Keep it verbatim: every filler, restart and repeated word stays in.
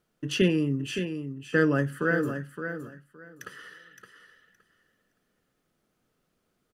to change, change their life forever, life forever, life forever.